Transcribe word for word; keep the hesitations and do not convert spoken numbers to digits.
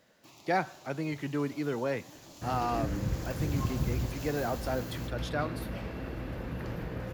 Yeah, I think you could do it either way. Um, I think you could get if you get it outside of two touchdowns